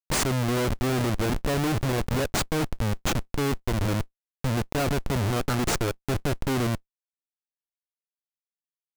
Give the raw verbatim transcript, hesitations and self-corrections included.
Some word warning when Benny, who had yet spoken, took word from him, he would gather from her answer, if her feeling